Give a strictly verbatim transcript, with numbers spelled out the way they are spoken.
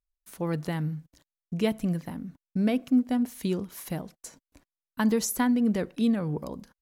for them, getting them, making them feel felt, understanding their inner world,